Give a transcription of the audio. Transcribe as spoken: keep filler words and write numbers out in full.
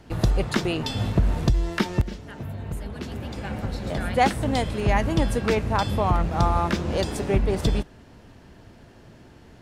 it to be. So what do you think about Fashion Strike? Yes, definitely. I think it's a great platform. Um, it's a great place to be.